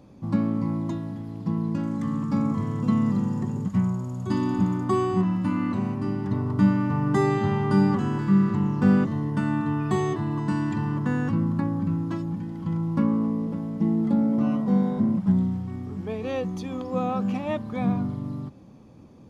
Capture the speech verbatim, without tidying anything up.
We made it to a campground.